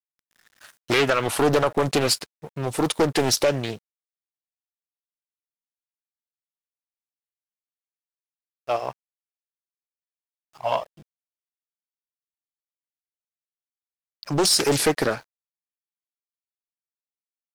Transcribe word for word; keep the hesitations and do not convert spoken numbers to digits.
ليه؟ ده انا المفروض انا كنت مست... المفروض كنت مستني. اه اه بص الفكرة